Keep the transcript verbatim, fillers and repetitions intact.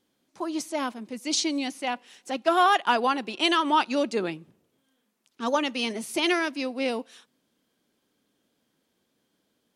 Put yourself and position yourself. Say, God, I want to be in on what you're doing. I want to be in the center of your will.